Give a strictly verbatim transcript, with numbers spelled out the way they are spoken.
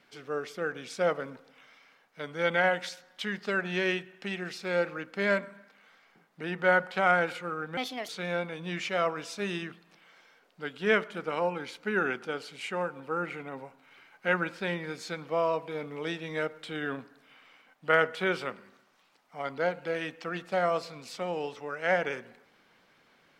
verse thirty-seven. And then Acts two thirty-eight, Peter said, repent, be baptized for remission of sin, and you shall receive the gift of the Holy Spirit. That's a shortened version of everything that's involved in leading up to baptism. On that day, three thousand souls were added